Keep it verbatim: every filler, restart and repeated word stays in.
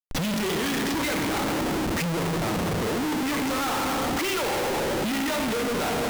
디제이를 소개합니다. 귀엽다, 너무 귀엽다, 귀여워. 일 년 연구단